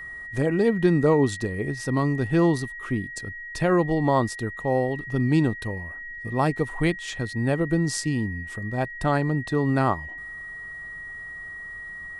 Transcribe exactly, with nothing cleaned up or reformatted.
There lived in those days among the hills of Crete a terrible monster called the Minotaur, the like of which has never been seen from that time until now.